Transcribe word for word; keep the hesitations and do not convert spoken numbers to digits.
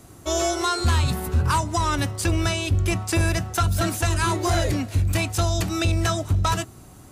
All my life I wanted to make it to the top. Some said I wouldn't, they told me no, but